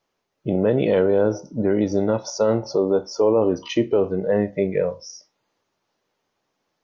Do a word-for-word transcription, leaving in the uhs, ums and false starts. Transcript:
In many areas, there is enough sun so that solar is cheaper than anything else.